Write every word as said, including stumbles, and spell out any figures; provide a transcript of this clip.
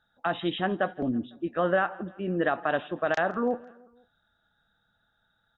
a seixanta punts i caldrà obtindre per a superar-lo